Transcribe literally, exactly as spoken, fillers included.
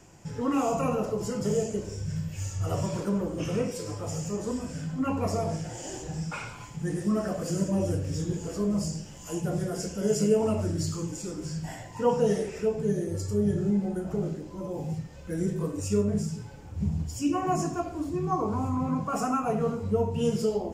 Una otra de las condiciones sería que, a la por ejemplo, en Monterrey, pues en la plaza de toros, una, una plaza de ninguna capacidad de más de quince mil personas, ahí también aceptaría, sería una de mis condiciones. Creo que, creo que estoy en un momento en el que puedo pedir condiciones. Si no lo acepta, pues ni modo, no, no, no pasa nada. Yo, yo pienso